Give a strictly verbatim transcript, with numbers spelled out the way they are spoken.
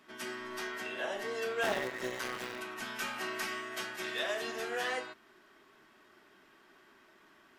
Did I do the right thing? Did I do the right thing?